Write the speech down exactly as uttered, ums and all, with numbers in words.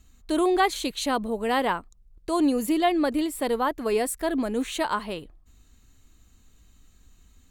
तुरुंगात शिक्षा भोगणारा तो न्यूझीलंडमधील सर्वात वयस्कर मनुष्य आहे.